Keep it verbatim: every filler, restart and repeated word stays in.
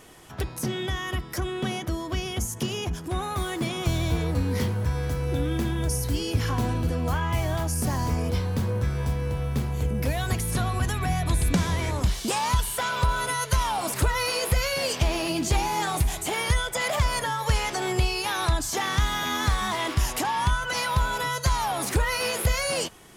But tonight I come with a whiskey warning. Mm, a sweetheart with a wild side. Girl next door with a rebel smile. Yes, I'm one of those crazy angels. Tilted halo with a neon shine. Call me one of those crazy